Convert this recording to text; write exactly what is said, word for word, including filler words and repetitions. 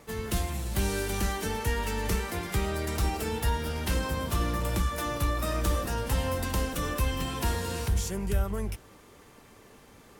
Scendiamo in